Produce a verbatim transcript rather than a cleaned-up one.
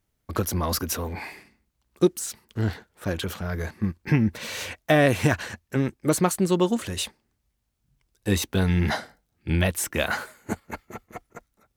Mal kurz Maus gezogen. Ups, äh, falsche Frage. Hm. Äh, ja, äh, was machst du denn so beruflich? Ich bin Metzger.